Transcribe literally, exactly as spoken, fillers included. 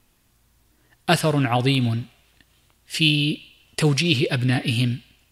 أثر عظيم في توجيه أبنائهم